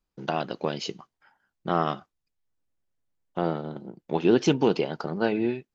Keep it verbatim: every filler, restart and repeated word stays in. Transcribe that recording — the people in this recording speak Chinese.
很大的关系嘛。那，嗯，我觉得进步的点可能在于